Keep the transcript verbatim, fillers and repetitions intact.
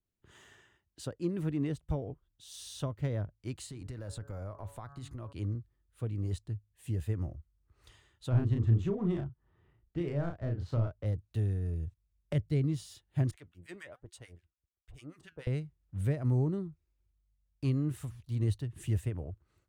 Så inden for de næste par år, så kan jeg ikke se det lade sig gøre, og faktisk nok inden for de næste fire til fem år. Så hans intention her, det er altså, at, øh, at Dennis, han skal blive ved med at betale penge tilbage hver måned inden for de næste fire til fem år.